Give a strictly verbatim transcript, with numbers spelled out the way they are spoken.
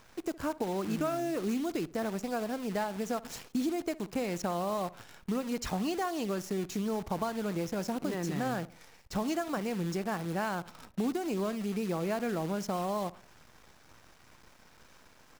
획득하고 이럴 음. 의무도 있다라고 생각을 합니다. 그래서 이십일 대 국회에서 물론 이제 정의당이 이것을 중요 법안으로 내세워서 하고 네네. 있지만 정의당만의 문제가 아니라 모든 의원들이 여야를 넘어서